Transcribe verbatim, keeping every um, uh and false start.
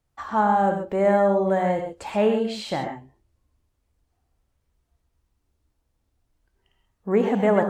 Habilitation. Rehabilitation.